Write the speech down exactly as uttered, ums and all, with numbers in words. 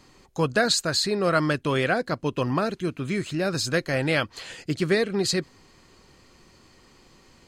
Κοντά στα σύνορα με το Ιράκ από τον Μάρτιο του δύο χιλιάδες δεκαεννέα, η κυβέρνηση